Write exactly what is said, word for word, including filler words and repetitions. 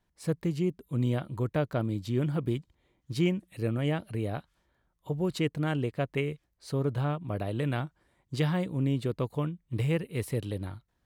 ᱥᱚᱛᱛᱚᱡᱤᱛ ᱩᱱᱤᱭᱟᱜ ᱜᱚᱴᱟ ᱠᱟᱹᱢᱤ ᱡᱤᱭᱚᱱ ᱦᱟᱹᱵᱤᱡ ᱡᱤᱱ ᱨᱮᱱᱚᱭᱟᱠ ᱨᱮᱭᱟᱜ ᱚᱵᱪᱮᱛᱱᱟ ᱞᱮᱠᱟᱛᱮ ᱥᱚᱨᱫᱷᱟ ᱵᱟᱰᱟᱭ ᱞᱮᱱᱟ, ᱡᱟᱦᱟᱸᱭ ᱩᱱᱤ ᱡᱚᱛᱚᱠᱷᱚᱱ ᱰᱷᱮᱨ ᱮᱥᱮᱨ ᱞᱮᱱᱟ ᱾